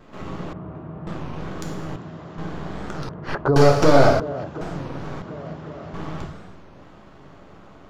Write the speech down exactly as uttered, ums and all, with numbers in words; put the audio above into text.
Школота.